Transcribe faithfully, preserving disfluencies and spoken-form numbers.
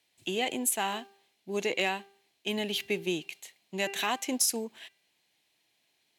er ihn sah, wurde er innerlich bewegt. Und er trat hinzu,